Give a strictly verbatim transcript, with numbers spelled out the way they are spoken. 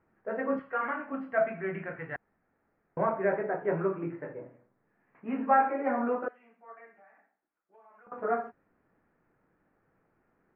तो ऐसे कुछ कॉमन कुछ टॉपिक रेडी करके जाए वहां फिरा के, ताकि हम लोग लिख सकें। इस बार के लिए हम लोग का जो इम्पोर्टेंट है वो हम लोग थोड़ा